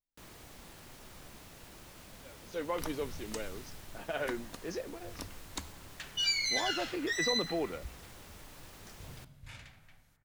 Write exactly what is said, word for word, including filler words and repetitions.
So rugby's obviously in Wales. Um, is it in Wales? Why do I think it's on the border?